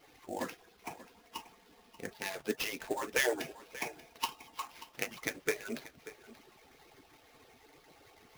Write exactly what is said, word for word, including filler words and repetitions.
fourth. You have the G chord there, and you can bend